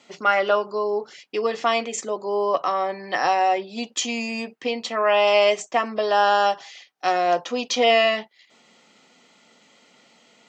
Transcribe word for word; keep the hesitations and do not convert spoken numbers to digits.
my logo. You will find this logo on uh, YouTube, Pinterest, Tumblr, uh, Twitter.